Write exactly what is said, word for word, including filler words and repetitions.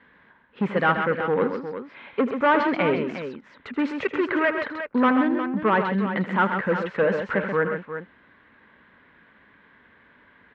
he said after a pause, "is Brighton A's. To be strictly correct, London, Brighton and South Coast first preference."